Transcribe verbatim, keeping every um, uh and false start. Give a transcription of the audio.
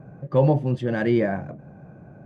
¿Cómo funcionaría?